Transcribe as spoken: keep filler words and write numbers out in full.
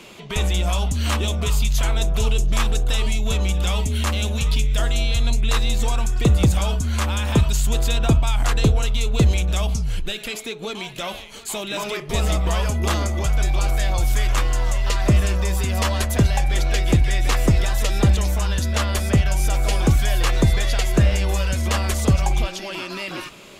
Busy hoe, yo bitch she tryna do the beats, but they be with me though. And we keep thirty in them glizzies or them fifties ho. I had to switch it up, I heard they wanna get with me though. They can't stick with me though, so let's when get busy bro. With them blocks that hoe fifty. I hate a dizzy hoe, I tell that bitch to get busy. Got some nacho from the style, made her suck on his fillet. Bitch I stay with a Glock, so don't clutch when you need me.